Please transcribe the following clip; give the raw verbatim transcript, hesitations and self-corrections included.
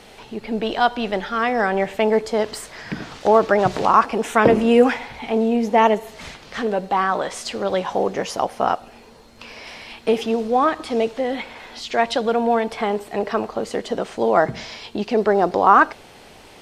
You can be up even higher on your fingertips or bring a block in front of you and use that as kind of a ballast to really hold yourself up. If you want to make the stretch a little more intense and come closer to the floor, you can bring a block